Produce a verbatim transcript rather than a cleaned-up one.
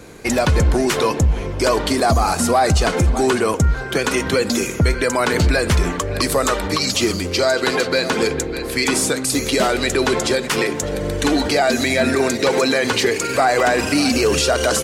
Love the puto, yo, killer boss, white chappy, culo. twenty twenty, make the money plenty. If I'm not P J, me driving the Bentley. Feel the sexy girl, me do it gently. Two girl, me alone, double entry. Viral video, shot a